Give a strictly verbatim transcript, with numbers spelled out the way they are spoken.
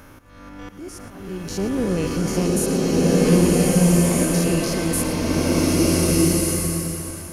This hobby generally contains